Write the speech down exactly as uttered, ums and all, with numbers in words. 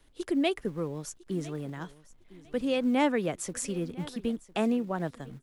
He could make the rules easily enough, but he had never yet succeeded in keeping any one of them.